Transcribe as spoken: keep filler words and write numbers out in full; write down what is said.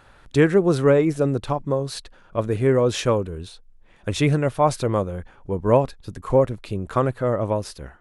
Deirdre was raised on the topmost of the hero's shoulders, and she and her foster mother were brought to the court of King Connachar of Ulster.